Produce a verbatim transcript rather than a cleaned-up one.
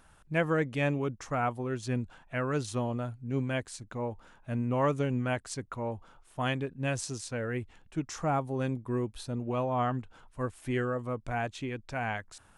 Never again would travelers in Arizona, New Mexico, and northern Mexico find it necessary to travel in groups and well armed for fear of Apache attacks.